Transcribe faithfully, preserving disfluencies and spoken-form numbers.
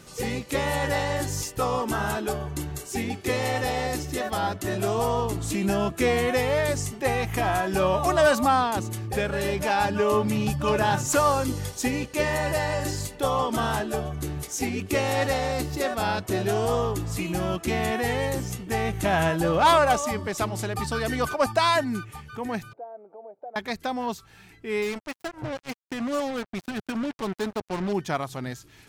Si quieres, tómalo. Si quieres, llévatelo. Si no quieres, déjalo. Una vez más, te regalo mi corazón. Si quieres, tómalo. Si quieres, llévatelo. Si no quieres, déjalo. Ahora sí empezamos el episodio, amigos. ¿Cómo están? ¿Cómo están? ¿Cómo están? Acá estamos eh, empezando este nuevo episodio. Estoy muy contento por muchas razones.